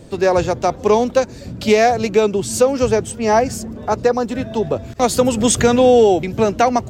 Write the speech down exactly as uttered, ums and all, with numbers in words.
dela já está pronta, que é ligando São José dos Pinhais até Mandirituba. Nós estamos buscando implantar uma